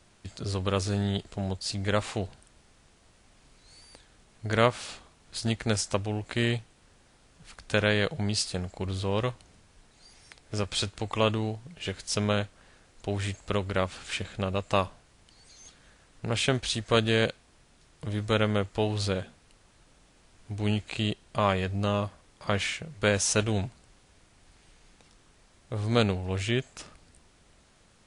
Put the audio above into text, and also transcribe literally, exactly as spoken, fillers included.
zobrazení pomocí grafu. Graf vznikne z tabulky, v které je umístěn kurzor, za předpokladu, že chceme použít pro graf všechna data. V našem případě vybereme pouze buňky A jedna až B sedm. V menu Vložit